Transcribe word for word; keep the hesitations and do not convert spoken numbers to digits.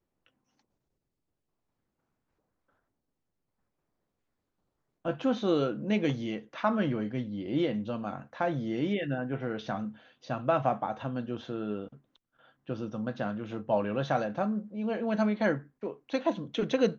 呃，就是那个爷，他们有一个爷爷，你知道吗？他爷爷呢，就是想想办法把他们就是就是怎么讲，就是保留了下来。他们因为因为他们一开始就最开始就这个